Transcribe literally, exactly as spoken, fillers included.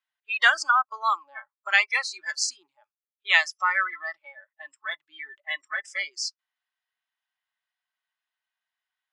He does not belong there, but I guess you have seen him. He has fiery red hair, and red beard, and red face.